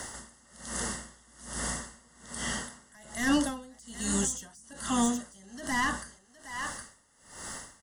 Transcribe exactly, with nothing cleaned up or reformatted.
I am going to use just the comb in the back.